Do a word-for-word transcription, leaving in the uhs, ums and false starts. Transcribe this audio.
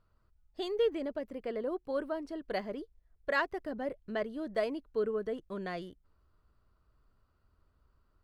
హిందీ దినపత్రికలలో పూర్వాంచల్ ప్రహరీ, ప్రాత్ ఖబర్ మరియు దైనిక్ పూర్వోదయ్ ఉన్నాయి.